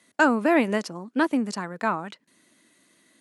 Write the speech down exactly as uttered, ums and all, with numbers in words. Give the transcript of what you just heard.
Oh, very little. Nothing that I regard.